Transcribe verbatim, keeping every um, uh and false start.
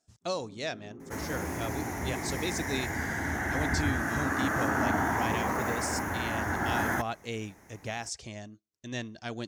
Oh, yeah, man, for sure. Uh, we, yeah, so basically, I went to Home Depot like right after this, and I bought a, a gas can, and then I went